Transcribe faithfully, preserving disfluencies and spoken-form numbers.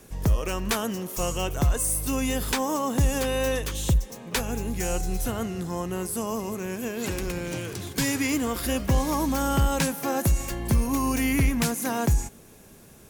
دارم من فقط از توی خواهش، برگرد تنها نذارش. ببین آخه با معرفت دوریم ازت،